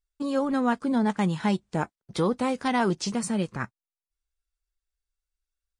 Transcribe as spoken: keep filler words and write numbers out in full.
用の枠の中に入った状態から打ち出された。